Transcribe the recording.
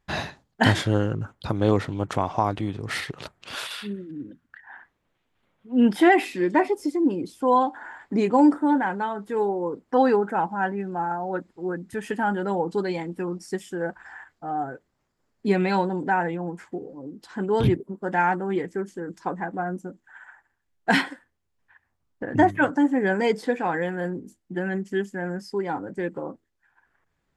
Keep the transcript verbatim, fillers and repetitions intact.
但是呢，它没有什么转化率就是了。嗯嗯，确实，但是其实你说理工科难道就都有转化率吗？我我就时常觉得我做的研究其实，呃，也没有那么大的用处。很多理工科大家都也就是草台班子。对，但是嗯，但是人类缺少人文人文知识、人文素养的这个。